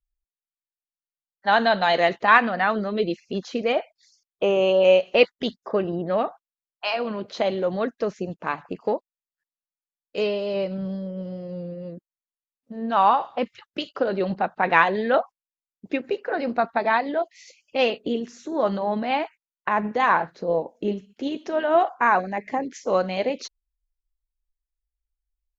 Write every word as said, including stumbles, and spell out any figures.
No, no, no, in realtà non ha un nome difficile, e- è piccolino, è un uccello molto simpatico e, mm, no, è più piccolo di un pappagallo, più piccolo di un pappagallo e il suo nome ha dato il titolo a una canzone recente